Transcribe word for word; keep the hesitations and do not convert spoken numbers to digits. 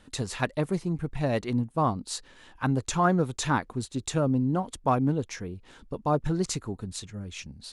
had everything prepared in advance, and the time of attack was determined not by military but by political considerations.